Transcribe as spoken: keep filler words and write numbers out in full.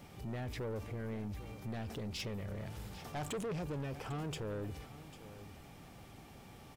natural appearing neck and chin area. After they have the neck contoured,